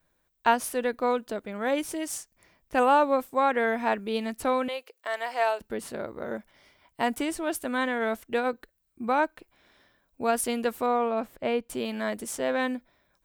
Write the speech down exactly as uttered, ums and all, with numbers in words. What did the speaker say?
As to the gold-topping races, the love of water had been a tonic and a health preserver, and this was the manner of Doug Buck was in the fall of eighteen ninety-seven